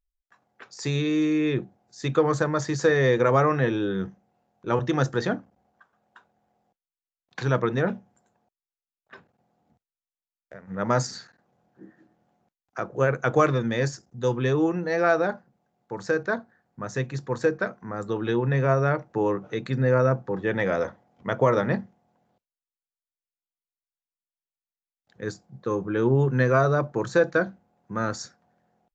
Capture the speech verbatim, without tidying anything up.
Sí sí, ¿cómo se llama? ¿Sí se grabaron el la última expresión? ¿Sí se la aprendieron? Nada más acuer acuérdenme, es W negada por Z, más X por Z, más W negada por X negada por Y negada. ¿Me acuerdan, eh? Es W negada por Z, más